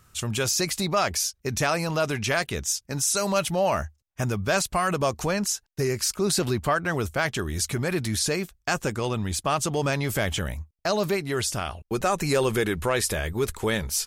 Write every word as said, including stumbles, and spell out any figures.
from just sixty bucks, Italian leather jackets, and so much more. And the best part about Quince, they exclusively partner with factories committed to safe, ethical, and responsible manufacturing. Elevate your style without the elevated price tag with Quince.